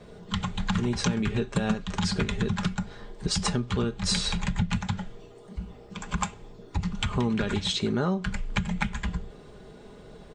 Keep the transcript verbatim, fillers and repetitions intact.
Anytime you hit that, it's going to hit this template home dot H T M L.